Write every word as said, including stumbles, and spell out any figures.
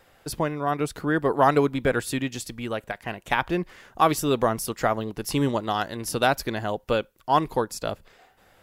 this point in Rondo's career, but Rondo would be better suited just to be like that kind of captain. Obviously, LeBron's still traveling with the team and whatnot, and so that's going to help. But on-court stuff,